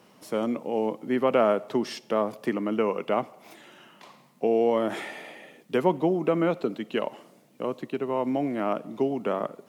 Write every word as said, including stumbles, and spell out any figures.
Och vi var där torsdag till och med lördag. Och det var goda möten tycker jag. Jag tycker det var många goda